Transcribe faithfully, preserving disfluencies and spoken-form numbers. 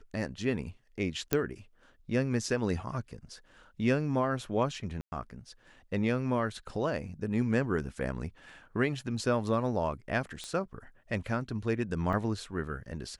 Aunt Jenny, age thirty, young Miss Emily Hawkins, young Morris Washington Hawkins, and young Morris Clay, the new member of the family, ranged themselves on a log after supper and contemplated the marvelous river and discovered